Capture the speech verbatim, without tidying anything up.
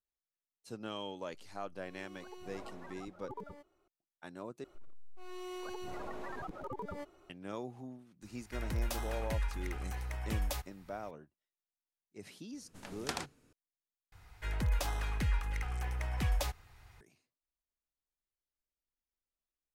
to know like how dynamic they can be, but I know what they I know who he's going to hand the ball off to in, in, in Ballard. If he's good,